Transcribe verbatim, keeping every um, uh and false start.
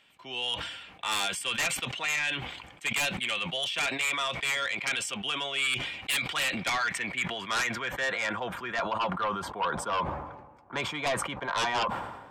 Cool. Uh, so that's the plan, to get, you know, the Bullshot name out there and kind of subliminally implant darts in people's minds with it, and hopefully that will help grow the sport. So make sure you guys keep an eye out